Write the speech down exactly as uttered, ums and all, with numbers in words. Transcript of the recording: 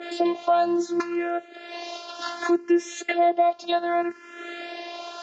some friends we uh, put this uh, back together.